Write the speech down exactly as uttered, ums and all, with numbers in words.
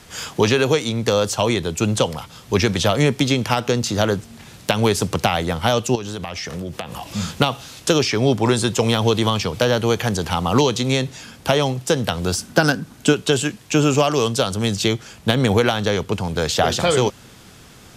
我觉得会赢得朝野的尊重啦。我觉得比较，因为毕竟他跟其他的单位是不大一样，他要做的就是把选务办好。嗯、那这个选务不论是中央或地方选务，大家都会看着他嘛。如果今天他用政党的，当然就这是就是说，他如果用政党层面接，难免会让人家有不同的遐想。所以我